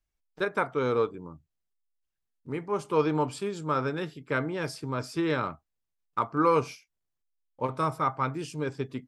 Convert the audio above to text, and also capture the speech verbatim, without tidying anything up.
Τέταρτο ερώτημα. Μήπως το δημοψήφισμα δεν έχει καμία σημασία απλώς όταν θα απαντήσουμε θετικά